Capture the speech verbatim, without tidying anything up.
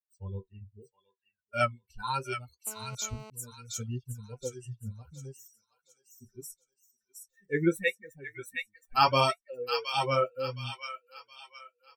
Fallout irgendwo. Ähm, klar, also nach zehn Stunden verliere ich mit dem Wort, dass ich nicht mehr machen muss. Gut ist. Irgendwie das Hacken ist halt das Hacken. Aber, aber, aber, aber, aber, aber,